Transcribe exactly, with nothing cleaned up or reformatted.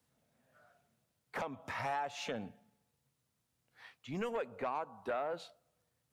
Compassion. Do you know what God does?